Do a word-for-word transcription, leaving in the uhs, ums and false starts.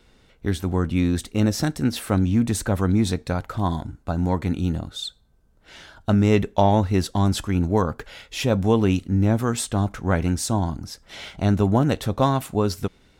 Here's the word used in a sentence from you discover music dot com by Morgan Enos. Amid all his on-screen work, Sheb Wooley never stopped writing songs, and the one that took off was the